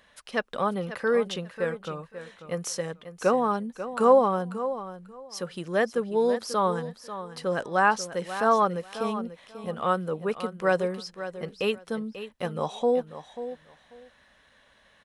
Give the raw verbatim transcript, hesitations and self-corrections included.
kept on encouraging Ferko and said, "Go on, go on, go on." So he led the wolves on till at last they fell on the king and on the wicked brothers and ate them and the whole